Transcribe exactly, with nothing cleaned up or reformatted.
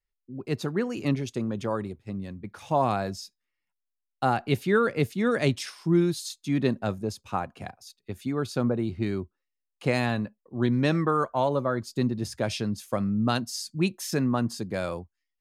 it's a really interesting majority opinion because uh, if you're if you're a true student of this podcast, if you are somebody who can remember all of our extended discussions from months, weeks and months ago,